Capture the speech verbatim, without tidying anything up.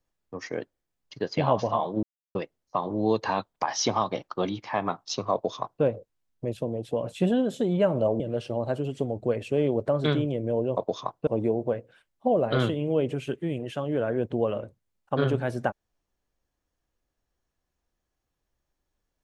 就是这个信号叫不好。房屋，对，房屋它把信号给隔离开嘛，信号不好。对，没错没错，其实是一样的。年的时候它就是这么贵，所以我当时第一嗯，年没有任好不好？何优惠。后来是嗯因为就是运营商越来越多了，他们就嗯。开始打。